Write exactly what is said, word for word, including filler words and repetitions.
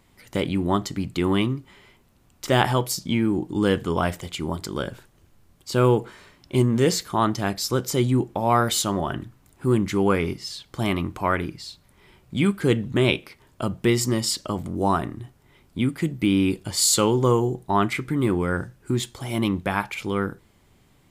that you want to be doing, that helps you live the life that you want to live. So in this context, let's say you are someone who enjoys planning parties. You could make a business of one. You could be a solo entrepreneur who's planning bachelor